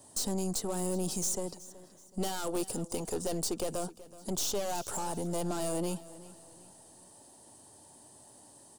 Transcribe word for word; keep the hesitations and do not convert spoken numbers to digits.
Turning to Ione, he said, "Now we can think of them together and share our pride in them, Ione."